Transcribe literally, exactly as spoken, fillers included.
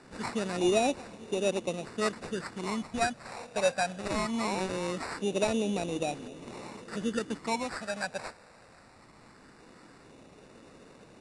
profesionalidad, quiero reconocer su excelencia, pero también eh, su gran humanidad. Jesús López Cobos era una persona